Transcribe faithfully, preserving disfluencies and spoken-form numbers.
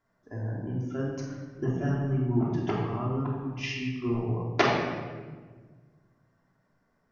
An infant, the family moved to Harlem, which she grew up in.